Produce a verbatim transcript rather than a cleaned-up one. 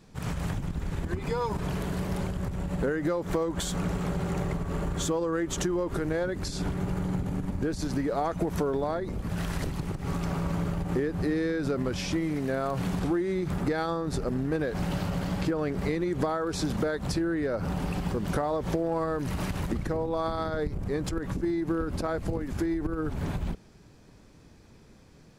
Here you go. There you go, folks. Solar H two O Kinetics. This is the Aquifer Light. It is a machine now. Three gallons a minute, killing any viruses, bacteria, from coliform, E. coli, enteric fever, typhoid fever,